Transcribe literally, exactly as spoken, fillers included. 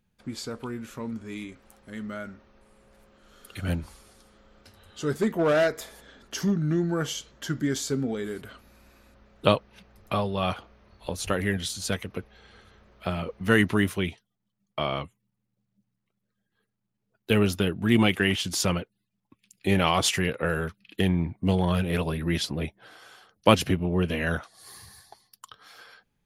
to be separated from thee. Amen. Amen. So I think we're at too numerous to be assimilated. Oh, I'll uh, I'll start here in just a second, but uh, very briefly, uh, there was the Remigration Summit in Austria or in Milan, Italy recently. A bunch of people were there.